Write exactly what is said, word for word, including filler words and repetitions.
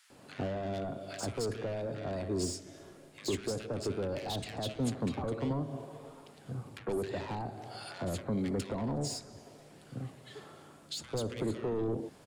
Uh, I saw this guy uh, who was, was dressed up as a Ash Ketchum from Pokemon, but with the hat uh, from McDonald's. So that's pretty cool.